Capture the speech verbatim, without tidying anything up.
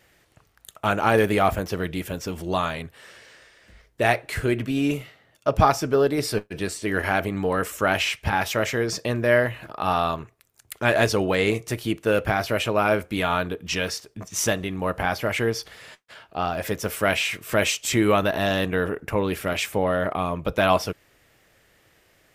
on either the offensive or defensive line. That could be a possibility. So just you're having more fresh pass rushers in there um, as a way to keep the pass rush alive beyond just sending more pass rushers. Uh, if it's a fresh, fresh two on the end or totally fresh four, um, but that also